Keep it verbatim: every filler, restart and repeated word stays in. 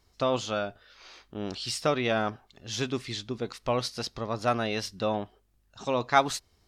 to, że historia Żydów i Żydówek w Polsce sprowadzana jest do Holokaustu